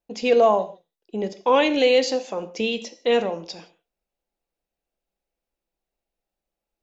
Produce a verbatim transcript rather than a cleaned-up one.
It hielal yn it einleaze fan tiid en romte.